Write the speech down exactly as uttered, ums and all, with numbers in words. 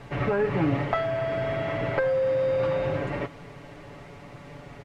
Closing it.